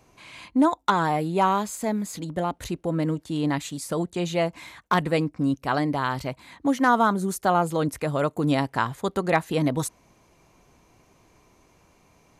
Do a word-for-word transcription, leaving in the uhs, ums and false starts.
No a já jsem slíbila připomenutí naší soutěže adventní kalendáře. Možná vám zůstala z loňského roku nějaká fotografie nebo